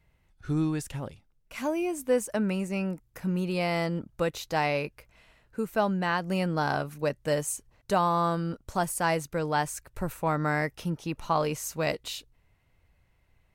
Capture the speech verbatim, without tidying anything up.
Who is Kelly? Kelly is this amazing comedian, butch dyke, who fell madly in love with this dom plus-size burlesque performer, Kinky Polly Switch.